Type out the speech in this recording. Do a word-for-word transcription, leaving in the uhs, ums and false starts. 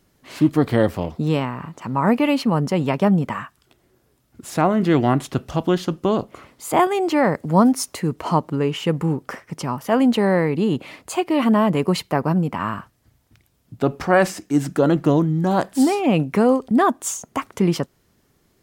Super careful. Yeah. 자, 마거릿이 먼저 이야기합니다. Salinger wants to publish a book. Salinger wants to publish a book. 그죠? Salinger이 책을 하나 내고 싶다고 합니다. The press is gonna go nuts. 네, go nuts. 딱 들리셨죠?